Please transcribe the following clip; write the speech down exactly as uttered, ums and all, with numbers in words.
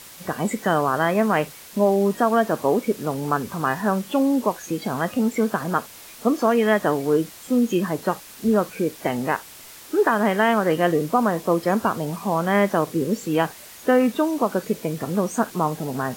解釋就係話咧，因為澳洲咧就補貼農民同埋向中國市場咧傾銷債務，咁所以咧就會先至係作呢個決定㗎。咁但係咧，我哋嘅聯邦貿易部長白明翰咧就表示啊，對中國嘅決定感到失望同埋